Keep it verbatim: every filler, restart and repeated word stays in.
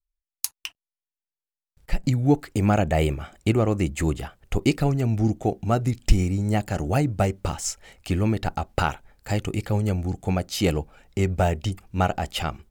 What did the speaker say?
Ka iwuok Imara Daima, idwaro dhi Juja, to ikawo nyamburko madhi teri nyaka Ruai bypass kilomita apar, kaeto ikawo nyamburko machielo e badi mar acham.